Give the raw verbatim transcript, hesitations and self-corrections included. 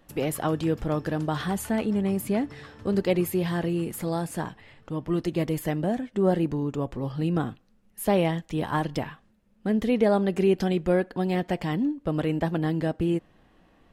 S B S Audio Program Bahasa Indonesia untuk edisi hari Selasa, dua puluh tiga Desember dua ribu dua puluh lima. Saya Tia Arda. Menteri Dalam Negeri Tony Burke mengatakan pemerintah menanggapi